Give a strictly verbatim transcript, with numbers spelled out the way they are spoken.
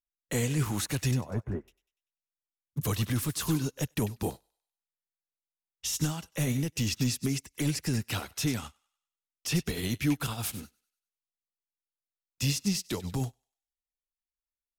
Alle husker det øjeblik, hvor de blev fortryllet af Dumbo. Snart er en af Disneys mest elskede karakterer tilbage i biografen. Disneys Dumbo